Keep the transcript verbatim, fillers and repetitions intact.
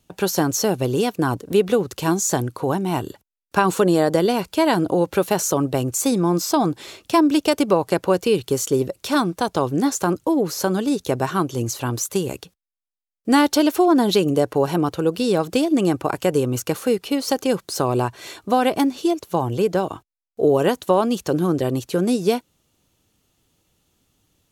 procents överlevnad vid blodcancern K M L. Pensionerade läkaren och professorn Bengt Simonsson kan blicka tillbaka på ett yrkesliv kantat av nästan osannolika behandlingsframsteg. När telefonen ringde på hematologiavdelningen på Akademiska sjukhuset i Uppsala var det en helt vanlig dag. Året var nittonhundranittionio.